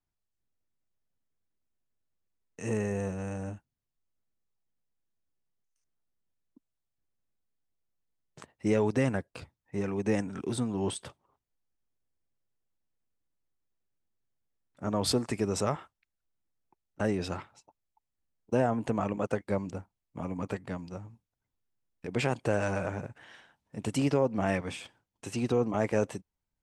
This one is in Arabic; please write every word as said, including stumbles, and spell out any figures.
آه، هي ودانك، هي الودان، الأذن الوسطى. أنا وصلت كده صح؟ أيوة صح. لا يا عم، أنت معلوماتك جامدة، معلوماتك جامدة. يا باشا أنت، أنت تيجي تقعد معايا يا باشا، أنت تيجي تقعد معايا كده.